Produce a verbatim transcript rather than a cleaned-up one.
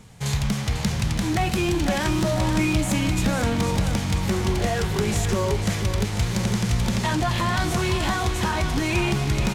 Making memories eternal through every stroke, and the hands we held tightly